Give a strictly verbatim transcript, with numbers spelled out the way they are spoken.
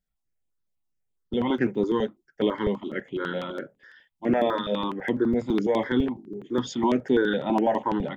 خلي بالك انت ذوقك طلع حلو في الاكل، وانا بحب الناس اللي ذوقها حلو، وفي نفس الوقت انا بعرف اعمل اكل.